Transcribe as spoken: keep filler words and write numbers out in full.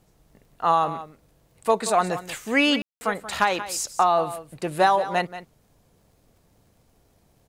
um, focus on the three different types of development